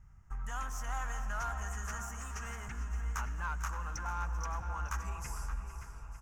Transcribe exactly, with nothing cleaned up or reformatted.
Don't share it, no, cause it's a secret. I'm not gonna lie, girl, I want a piece.